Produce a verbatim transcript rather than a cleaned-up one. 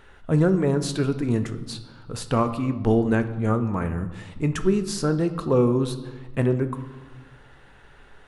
A young man stood at the entrance, a stocky, bull-necked young miner, in tweed Sunday clothes and in a